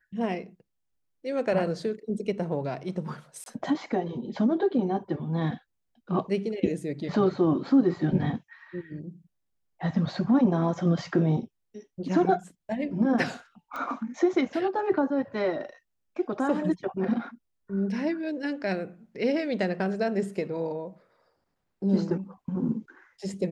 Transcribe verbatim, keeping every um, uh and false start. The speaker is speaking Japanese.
はい。今からあのあ、習慣づけた方がいいと思います。確かに、その時になってもね、あ、できないですよ、急に。そうそう、そうですよね。うん。いや、でもすごいな、その仕組み。いや、そんな、だいぶ、ね、先生、そのため数えて、結構大変そうです。でしょうね。だいぶなんか、ええみたいな感じなんですけど、うシステム。ん、うん。システ